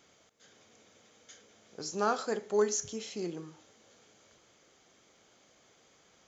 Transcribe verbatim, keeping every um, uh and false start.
знахарь польский фильм